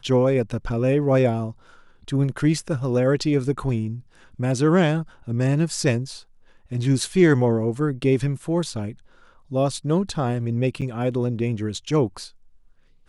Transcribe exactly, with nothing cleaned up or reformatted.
joy at the Palais Royal, to increase the hilarity of the queen, Mazarin, a man of sense, and whose fear, moreover, gave him foresight, lost no time in making idle and dangerous jokes.